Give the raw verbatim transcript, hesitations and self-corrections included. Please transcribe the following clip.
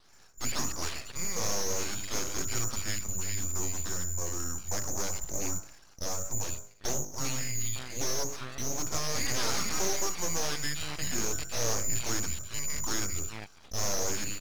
Because like uh, it's like uh, Jennifer Jason Leigh is Nova's grandmother, Michael Rapaport. Uh, I'm like, don't really love all the time. Uh, he's a little bit in the nineties. He did. Uh, he's great. He's great in this. Uh,